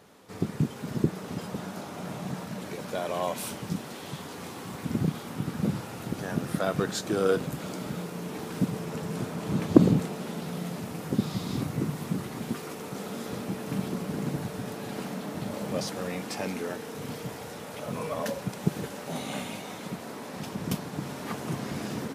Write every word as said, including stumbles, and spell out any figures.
Get that off. Again, the fabric's good. West Marine tender. I don't know.